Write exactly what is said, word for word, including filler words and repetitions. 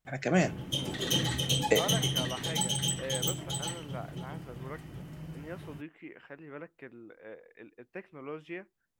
احنا كمان اقول لك على حاجه. آه، بس انا اللي اللي عايز اقوله لك ان يا صديقي خلي بالك ال- آه، ال- التكنولوجيا